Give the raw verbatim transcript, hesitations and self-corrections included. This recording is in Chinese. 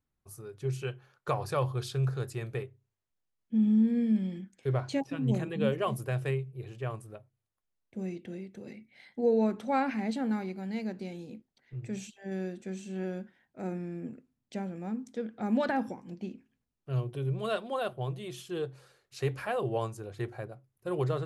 子，就是搞笑和深刻兼备，嗯，对吧？像像你看那个我理《让子解。弹飞》也是这样子的。对对对，我我突然还想到一个那个电影，就嗯是就是嗯，叫什么？就啊，末代皇帝》。嗯，对对，末代末代皇帝是谁拍的我忘记了谁拍的，但是我知道是